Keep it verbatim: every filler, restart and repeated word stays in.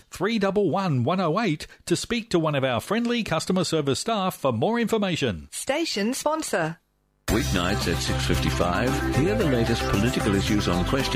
three one one, one oh eight to speak to one of our friendly customer service staff for more information. Station sponsor. Weeknights at six fifty-five, hear the latest political issues on Question